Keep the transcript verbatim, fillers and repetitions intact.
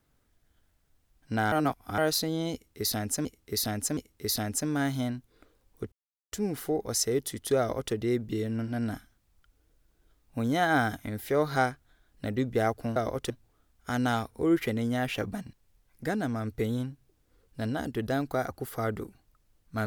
na no ara so nye esuantem esuantem esuantemahene otumfo osɛe tutu a ɔtɔdo ebien no nana onya a mfeoha na dubiako a ɔtɔ ana orihwɛ n'anya ahwaban Ghana mampanyin na na Ado Dankwa Akufo-Addo